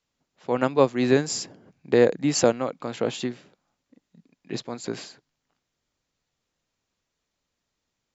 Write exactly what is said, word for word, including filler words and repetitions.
For a number of reasons, there, these are not constructive responses.